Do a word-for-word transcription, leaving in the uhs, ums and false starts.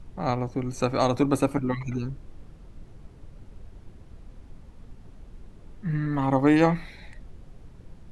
على طول سافر، على طول بسافر لوحدي. أمم، عربية.